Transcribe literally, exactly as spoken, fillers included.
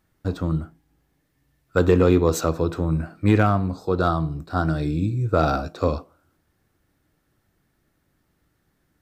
تون و دلایی با صفاتون میرم خودم تنهایی و تا